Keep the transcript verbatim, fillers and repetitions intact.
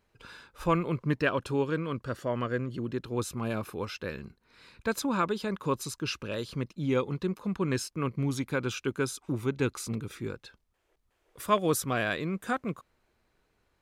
von und mit der Autorin und Performerin Judith Rosmeier vorstellen. Dazu habe ich ein kurzes Gespräch mit ihr und dem Komponisten und Musiker des Stückes Uwe Dirksen geführt. Frau Rosmeier, in Curtain